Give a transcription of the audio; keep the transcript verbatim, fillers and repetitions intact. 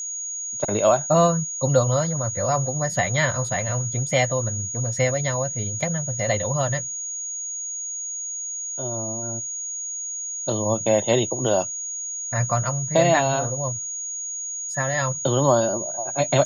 Tài liệu á. Ờ cũng được nữa, nhưng mà kiểu ông cũng phải soạn nha, ông soạn ông chuyển xe tôi mình kiểu mình share với nhau á thì chắc nó sẽ đầy đủ hơn á. Ờ, ừ, ok thế thì cũng được. À còn ông thi Thế anh văn rồi à, đúng không? Sao đấy ông? ừ đúng rồi, anh, em